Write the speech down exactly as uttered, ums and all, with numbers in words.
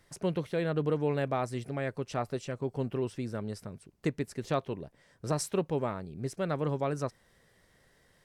aspoň to chtěli na dobrovolné bázi, že to mají jako částečně jako kontrolu svých zaměstnanců. Typicky třeba tohle. Zastropování. My jsme navrhovali za